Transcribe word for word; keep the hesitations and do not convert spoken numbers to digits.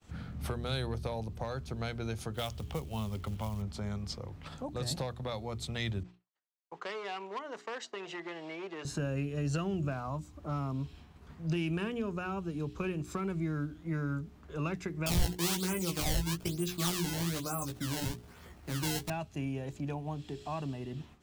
familiar with all the parts, or maybe they forgot to put one of the components in. So okay. let's talk about what's needed. Okay, um, one of the first things you're going to need is a, a zone valve. Um, the manual valve that you'll put in front of your, your electric valve or manual valve, you can just run the manual valve if you want it, and do without the, uh, if you don't want it automated.